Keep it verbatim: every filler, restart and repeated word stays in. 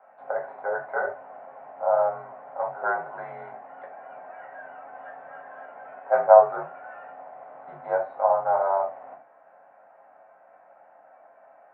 Back to character. Um, I'm currently ten thousand F P S on uh,